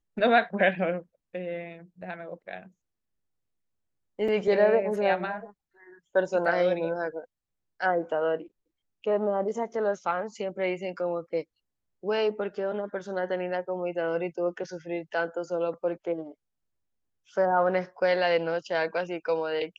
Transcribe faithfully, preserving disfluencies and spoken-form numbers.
No me acuerdo. Eh, déjame buscar. Ni siquiera de, Eh, o se sea, llama personaje, no Itadori. me acuerdo. Ah, Itadori. Que me da risa que los fans siempre dicen como que, güey, ¿por qué una persona tan linda como Itadori tuvo que sufrir tanto solo porque fue a una escuela de noche? Algo así como de